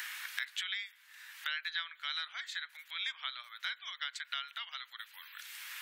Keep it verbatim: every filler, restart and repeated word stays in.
Actually প্যারেটে যেমন colour হয় সেরকম করলেই ভালো হবে, তাই তো? গাছের ডালটাও ভালো করে করবে।